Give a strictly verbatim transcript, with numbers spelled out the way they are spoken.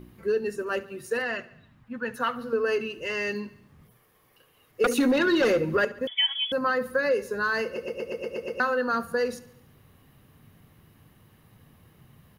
goodness, and like you said, you've been talking to the lady, and it's humiliating. Like, this is in my face, and I, out in my face.